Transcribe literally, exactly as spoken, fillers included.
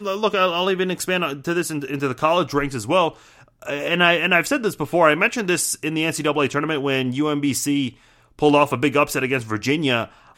look, I'll, I'll even expand to this into, into the college ranks as well. And I and I've said this before. I mentioned this in the N C double A tournament when U M B C pulled off a big upset against Virginia.